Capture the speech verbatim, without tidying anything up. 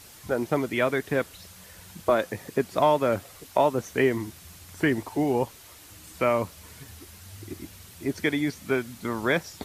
than some of the other tips, but it's all the all the same same cool. So it's going to use the, the wrist